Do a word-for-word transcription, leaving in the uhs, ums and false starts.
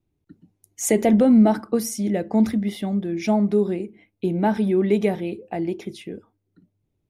Cet album marque aussi la contribution de Jean Doré et Mario Légaré à l'écriture.